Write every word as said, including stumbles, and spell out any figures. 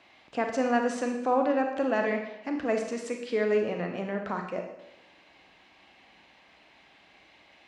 Captain Levison folded up the letter and placed it securely in an inner pocket.